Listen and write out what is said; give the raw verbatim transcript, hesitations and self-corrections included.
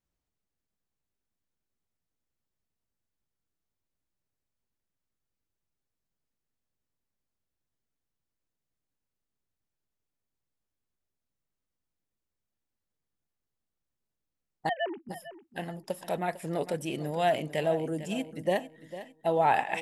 انا متفقه معك في النقطه دي، ان هو انت لو رضيت بده او